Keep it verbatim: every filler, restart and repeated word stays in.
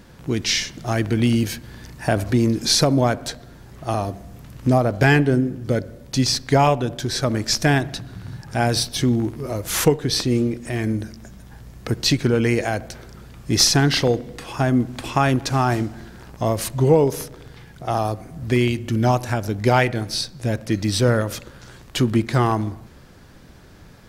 which I believe have been somewhat uh, not abandoned, but discarded to some extent as to uh, focusing and particularly at essential prime, prime time of growth, uh, they do not have the guidance that they deserve to become